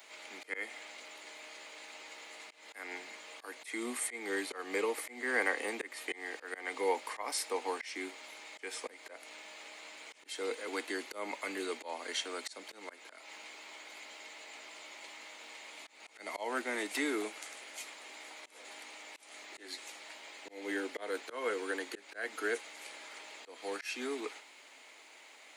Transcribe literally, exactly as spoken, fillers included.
Okay? And our two fingers, our middle finger and our index finger, are going to go across the horseshoe, just like that. It should, with your thumb under the ball, it should look something like that. And all we're going to do is, when we're about to throw it, we're going to get that grip, the horseshoe,